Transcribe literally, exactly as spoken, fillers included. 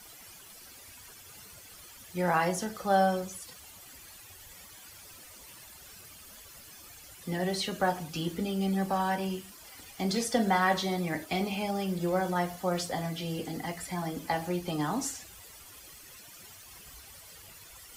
Your eyes are closed. Notice your breath deepening in your body, and just imagine you're inhaling your life force energy and exhaling everything else.